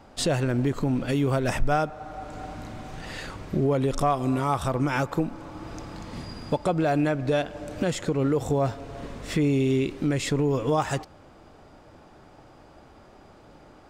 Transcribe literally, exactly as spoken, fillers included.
سهلا بكم أيها الأحباب، ولقاء آخر معكم. وقبل أن نبدأ نشكر الأخوة في مشروع واحد